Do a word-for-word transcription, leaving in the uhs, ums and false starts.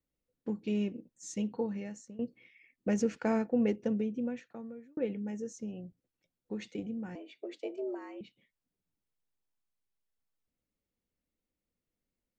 porque sem correr assim, mas eu ficava com medo também de machucar o meu joelho, mas assim, gostei demais, gostei demais.